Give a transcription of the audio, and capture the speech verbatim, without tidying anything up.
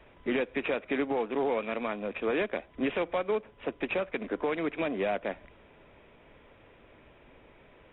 или отпечатки любого другого нормального человека не совпадут с отпечатками какого-нибудь маньяка.